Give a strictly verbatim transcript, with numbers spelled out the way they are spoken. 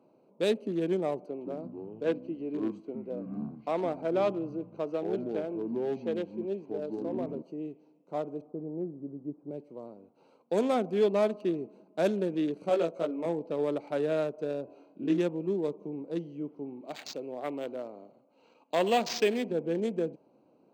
Belki yerin altında, belki yerin üstünde. Ama helal rızık kazanırken şerefinizle Soma'daki kardeşlerimiz gibi gitmek var. Onlar diyorlar ki اَلَّذ۪ي خَلَقَ الْمَوْتَ وَالْحَيَاةَ لِيَبْلُوَكُمْ اَيُّكُمْ اَحْسَنُ عَمَلًا. Allah seni de beni de